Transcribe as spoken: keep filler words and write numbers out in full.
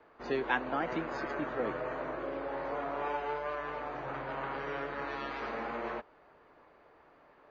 two and nineteen sixty-three.